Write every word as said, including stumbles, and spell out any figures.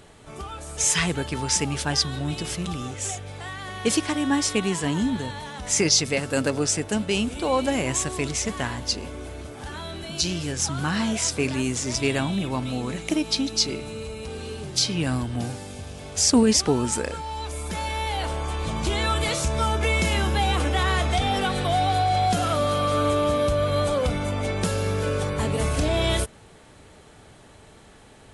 Saiba que você me faz muito feliz. E ficarei mais feliz ainda se eu estiver dando a você também toda essa felicidade. Dias mais felizes virão, meu amor, acredite. Te amo, sua esposa.